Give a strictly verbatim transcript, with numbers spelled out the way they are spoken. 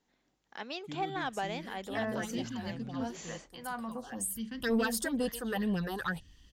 I mean, can lah, but then I don't want to waste time because... The Western boots for men and women are